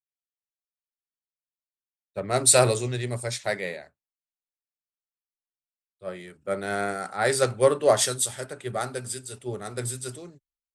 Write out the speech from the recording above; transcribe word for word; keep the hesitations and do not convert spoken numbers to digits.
تمام، سهلة أظن دي ما فيهاش حاجة يعني. طيب أنا عايزك برضو عشان صحتك يبقى عندك زيت زيتون، عندك زيت زيتون؟